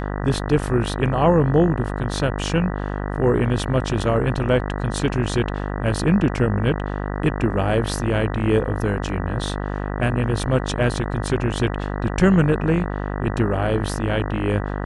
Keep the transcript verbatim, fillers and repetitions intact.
This differs in our mode of conception, for inasmuch as our intellect considers it as indeterminate, it derives the idea of their genus, and inasmuch as it considers it determinately, it derives the idea